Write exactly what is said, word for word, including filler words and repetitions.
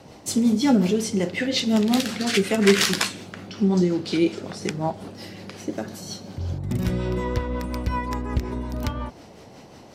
Ce midi, on a mangé aussi de la purée chez maman, donc là, je vais faire des frites. Tout le monde est ok, forcément. C'est parti.